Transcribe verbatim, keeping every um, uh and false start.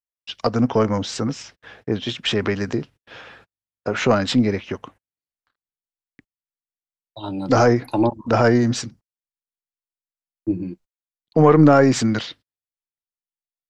adını koymamışsınız. Henüz hiçbir şey belli değil. Şu an için gerek yok. Anladım. Daha iyi, tamam. Daha iyi misin? Hı hı. Umarım daha iyisindir.